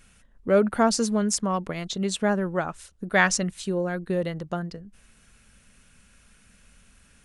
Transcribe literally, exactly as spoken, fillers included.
Road crosses one small branch and is rather rough. The grass and fuel are good and abundant.